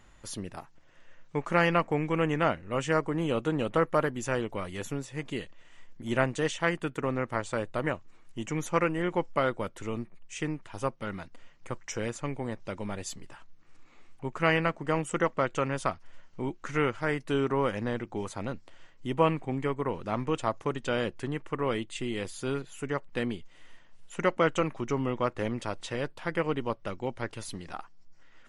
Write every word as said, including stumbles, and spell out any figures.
였습니다. 우크라이나 공군은 이날 러시아군이 여든여덟 발의 미사일과 육십삼 기의 이란제 샤이드 드론을 발사했다며 이 중 서른일곱 발과 드론 오십오 발만 격추에 성공했다고 말했습니다. 우크라이나 국영수력발전회사 우크르하이드로에네르고사는 이번 공격으로 남부 자포리자의 드니프로 에이치이에스 수력댐이 수력발전 구조물과 댐 자체에 타격을 입었다고 밝혔습니다.